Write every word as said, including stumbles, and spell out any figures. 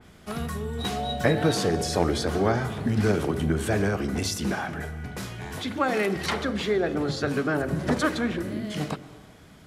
Elle possède, sans le savoir, une œuvre d'une valeur inestimable. Dites-moi, Hélène, cet objet là dans la salle de bain, là, c'est très très joli.